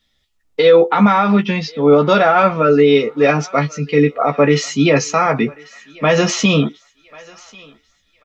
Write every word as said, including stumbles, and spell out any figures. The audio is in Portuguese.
Eu amava o Jon Snow, eu adorava ler, ler as partes em que ele aparecia, sabe? Mas assim,